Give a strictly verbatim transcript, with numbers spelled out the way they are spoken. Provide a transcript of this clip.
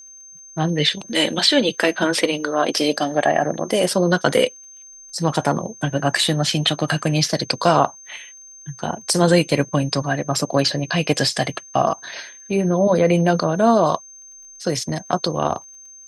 なんでしょうね。まあ、週にいっかいカウンセリングがいちじかんぐらいあるので、その中で、その方のなんか学習の進捗を確認したりとか、なんかつまずいてるポイントがあればそこを一緒に解決したりとか、いうのをやりながら、そうですね。あとは、